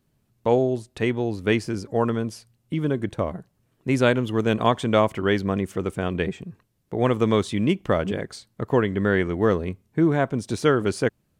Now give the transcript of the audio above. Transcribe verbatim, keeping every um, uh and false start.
Bowls, tables, vases, ornaments, even a guitar. These items were then auctioned off to raise money for the foundation. But one of the most unique projects, according to Mary Lou Worley, who happens to serve as secretary